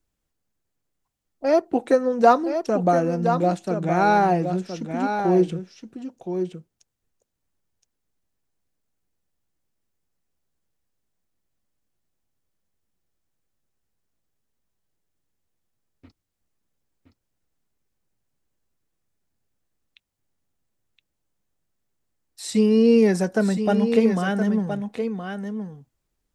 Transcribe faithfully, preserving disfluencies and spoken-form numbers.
É porque não dá muito É porque trabalho, né? não Não dá muito gasta trabalho, né? Não gás, esse gasta tipo de gás, coisa. esse tipo de coisa. Sim, exatamente, para não Sim, queimar, né, exatamente, para mano? não queimar, né, mano?